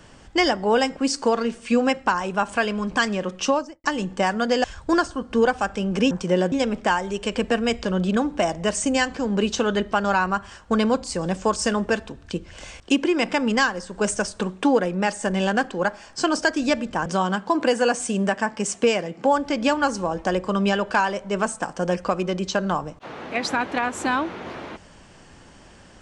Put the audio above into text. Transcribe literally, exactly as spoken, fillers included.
nella gola in cui scorre il fiume Paiva fra le montagne rocciose all'interno della una struttura fatta in gritti della biglie metalliche che permettono di non perdersi neanche un briciolo del panorama, un'emozione forse non per tutti. I primi a camminare su questa struttura immersa nella natura sono stati gli abitanti della zona, compresa la sindaca, che spera il ponte dia una svolta all'economia locale devastata dal covid diciannove. Questa attrazione